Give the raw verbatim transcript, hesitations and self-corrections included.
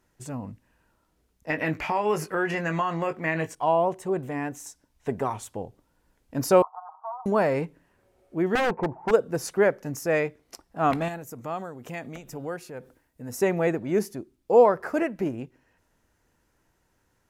zone. And, and Paul is urging them on, look, man, it's all to advance the gospel. And so in the same way, we really could flip the script and say, oh man, it's a bummer, we can't meet to worship in the same way that we used to. Or could it be